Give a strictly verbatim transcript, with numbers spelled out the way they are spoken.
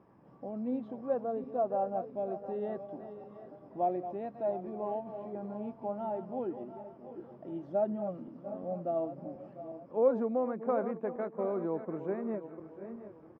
Nisu gledali tada na kvalitetu. Kvaliteta je bilo opšte niko najbolji. I za njom onda odbuš. Ovdje u moment kao vidite kako je ovdje okruženje.